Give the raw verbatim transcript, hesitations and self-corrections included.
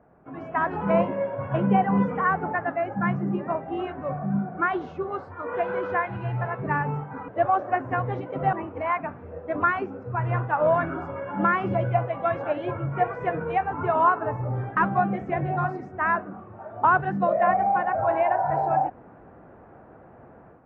O Estado tem em ter um Estado cada vez mais desenvolvido, mais justo, sem deixar ninguém para trás. Demonstração que a gente vê na entrega de mais de quarenta ônibus, mais de oitenta e dois veículos, temos centenas de obras acontecendo em nosso Estado, obras voltadas para acolher as pessoas